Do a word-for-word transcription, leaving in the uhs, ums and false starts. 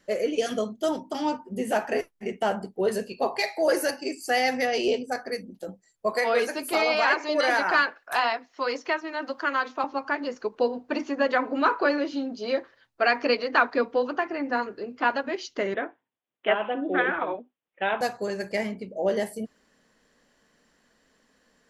Eles andam tão, tão desacreditados de coisa que qualquer coisa que serve aí, eles acreditam. Qualquer foi coisa que, que fala vai as curar. Can... É, foi isso que as meninas do canal de fofoca disse, que o povo precisa de alguma coisa hoje em dia para acreditar, porque o povo está acreditando em cada besteira, que cada é coisa, real. Cada coisa que a gente olha assim,